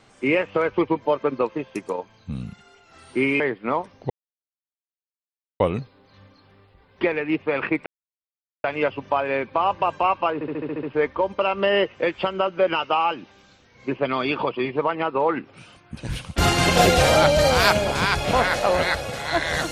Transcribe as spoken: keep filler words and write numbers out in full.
Y eso es un portento físico. Hmm. Y es, ¿no? ¿Cuál? ¿Qué le dice el gitanillo a su padre? Papá, papá, dice, cómprame el chándal de Nadal. Dice, no, hijo, se dice bañador.